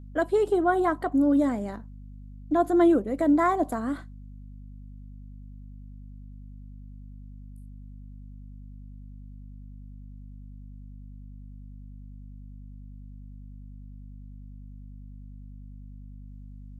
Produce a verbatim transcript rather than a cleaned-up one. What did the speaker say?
แล้วพี่คิดว่ายักษ์กับงูใหญ่อะเราจะมาอยู่ด้วยกันได้เหรอจ๊ะ